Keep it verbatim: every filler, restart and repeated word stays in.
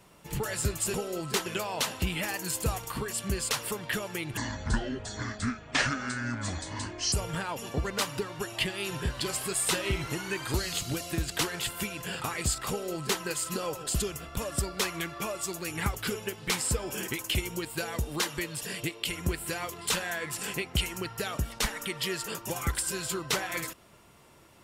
Presents and hold it all. He hadn't stopped Christmas from coming. No, it came. Somehow or another it came, just the same. And the Grinch with his Grinch feet, ice cold in the snow, stood puzzling and puzzling. How could it be so? It came without ribbons, it came without tags, it came without packages, boxes or bags.